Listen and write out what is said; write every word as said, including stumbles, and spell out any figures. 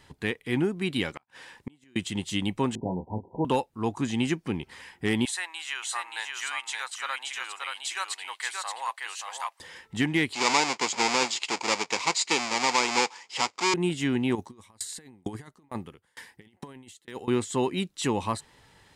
で エヌビディアがにじゅういちにち日本時間の先ほどろくじにじゅっぷんに、えー、にせんにじゅうさんねんじゅういちがつからにじゅうよねんいちがつ期の決算を発表しました。純利益が前の年の同じ時期と比べて はちてんななばいのひゃくにじゅうにおくはっせんごひゃくまんドル、日本円にしておよそいっちょうはっせん